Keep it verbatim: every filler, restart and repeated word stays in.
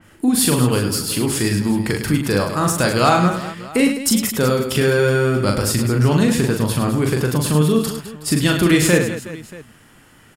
ou sur nos réseaux sociaux, Facebook, Twitter, Instagram et TikTok. Euh, bah, passez une bonne journée, faites attention à vous et faites attention aux autres. C'est bientôt les fêtes.